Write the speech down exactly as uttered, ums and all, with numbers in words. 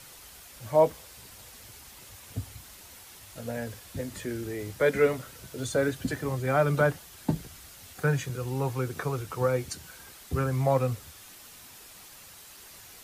hob, and then into the bedroom. As I say, this particular one's the island bed. Finishings are lovely, the colours are great, really modern.